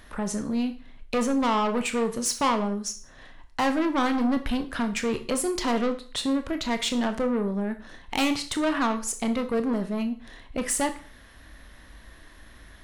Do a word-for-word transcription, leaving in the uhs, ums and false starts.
presently, is a law which reads as follows: everyone in the Pink Country is entitled to the protection of the ruler and to a house and a good living, except